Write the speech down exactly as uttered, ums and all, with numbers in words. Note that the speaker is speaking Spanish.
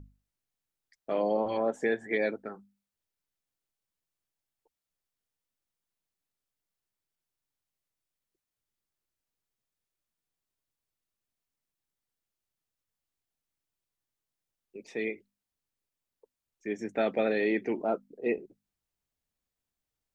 Oh, sí es cierto. Sí, sí, sí estaba padre. Y tú, ah, eh,